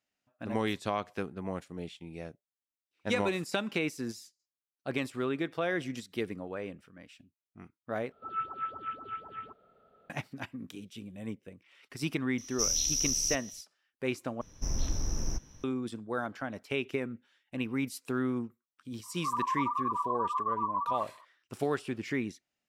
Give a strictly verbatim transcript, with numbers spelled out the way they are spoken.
The more you talk, the, the more information you get. And yeah, more... but in some cases, against really good players, you're just giving away information, hmm. right? I'm not engaging in anything because he can read through it. He can sense based on what clues and where I'm trying to take him, and he reads through. He sees the tree through the forest, or whatever you want to call it, the forest through the trees.